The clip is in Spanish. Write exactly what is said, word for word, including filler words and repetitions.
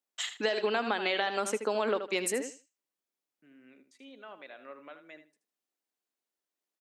de alguna manera, no sé cómo lo pienses. Mm, sí, no, mira, normalmente